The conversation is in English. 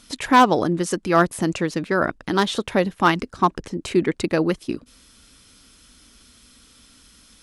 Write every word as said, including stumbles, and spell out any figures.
to travel and visit the art centres of Europe, and I shall try to find a competent tutor to go with you.